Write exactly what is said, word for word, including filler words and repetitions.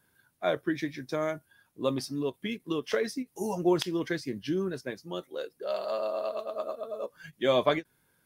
I appreciate your time. Love me some Lil Peep, Lil Tracy. Oh, I'm going to see Lil Tracy in June. That's next month. Let's go. Yo, if I get